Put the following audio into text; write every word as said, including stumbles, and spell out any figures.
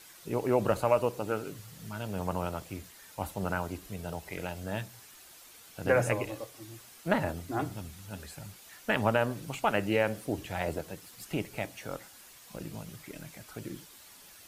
jobbra szavazott, az már nem nagyon van olyan, aki azt mondaná, hogy itt minden oké okay lenne. De leszavazott akkor. Nem, nem, nem, nem hiszem. Nem, hanem most van egy ilyen furcsa helyzet, egy state capture, hogy mondjuk ilyeneket, hogy